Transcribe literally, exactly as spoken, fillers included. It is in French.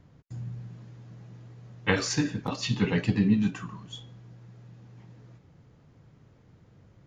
Ercé fait partie de l'académie de Toulouse.